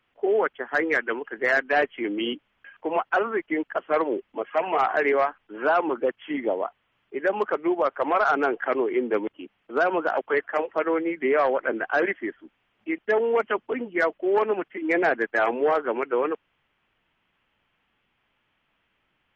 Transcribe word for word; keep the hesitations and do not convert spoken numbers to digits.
kowace hanya da muka ga ya dace mu yi, kuma arzikin ƙasarmu musamman arewa za mu ga ci gaba. Idan muka duba kamar a nan Kano inda muke, za mu ga akwai kamfanoni da yawa waɗanda an rufe su. Idan wata ƙungiya ko wani mutum yana da damuwa game da wani